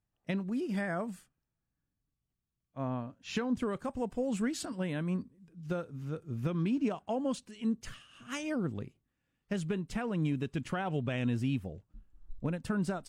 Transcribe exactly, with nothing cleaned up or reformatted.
And we have uh, shown through a couple of polls recently, I mean, the, the, the media almost entirely has been telling you that the travel ban is evil, when it turns out